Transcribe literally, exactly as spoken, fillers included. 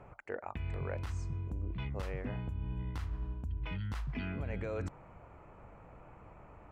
Doctor Octorex flute player. I'm gonna go